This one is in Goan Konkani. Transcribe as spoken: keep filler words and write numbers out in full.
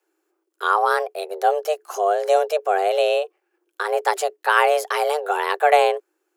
आव्हान एकदम ती खोल देंवती पळयली आनी ताचें काळीज आयलें गळ्या कडेन.